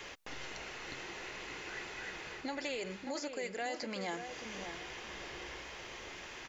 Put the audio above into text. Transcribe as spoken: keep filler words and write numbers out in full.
ну блин музыку играет у меня